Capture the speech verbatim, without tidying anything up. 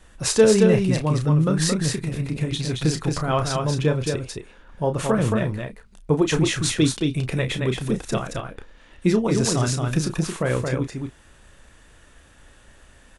A sturdy, a sturdy neck, neck is one of the most, most significant indications of physical prowess and longevity, longevity while the frail, frail neck, neck, of which, which we shall speak in connection with the fifth type, type, is always, is always a sign of physical frailty. frailty